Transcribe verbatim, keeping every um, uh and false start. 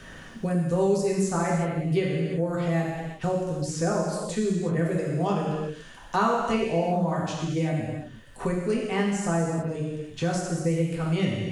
when those inside had been given or had helped themselves to whatever they wanted, out they all marched again, quickly and silently, just as they had come in.